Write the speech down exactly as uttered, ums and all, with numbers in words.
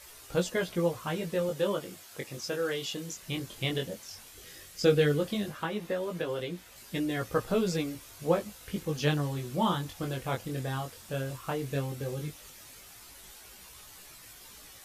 PostgreSQL high availability, the considerations and candidates. So they're looking at high availability, and they're proposing what people generally want when they're talking about the high availability